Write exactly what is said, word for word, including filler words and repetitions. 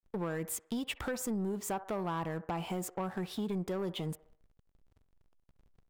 Afterwards, each person moves up the ladder by his or her heed and diligence.